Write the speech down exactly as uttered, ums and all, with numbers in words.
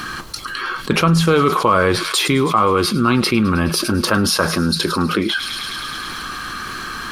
The transfer required two hours nineteen minutes and ten seconds to complete.